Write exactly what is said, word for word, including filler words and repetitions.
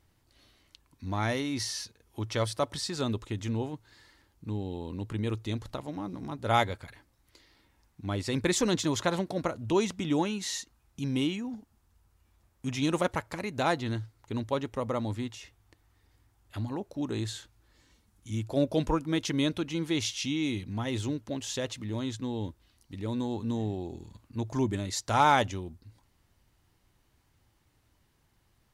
Mas o Chelsea está precisando, porque, de novo, no, no primeiro tempo estava uma, uma draga, cara. Mas é impressionante, né? Os caras vão comprar dois bilhões e meio e o dinheiro vai para caridade, né? Porque não pode ir para o Abramovich. É uma loucura isso. E com o comprometimento de investir mais um vírgula sete bilhões no, bilhão no, no, no clube, né? Estádio,